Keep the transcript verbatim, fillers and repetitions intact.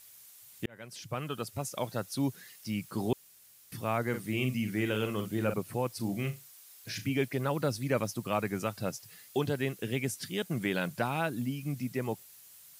Ja, ganz spannend und das passt auch dazu. Die Grundfrage, wen die Wählerinnen und Wähler bevorzugen, spiegelt genau das wider, was du gerade gesagt hast. Unter den registrierten Wählern, da liegen die Demokraten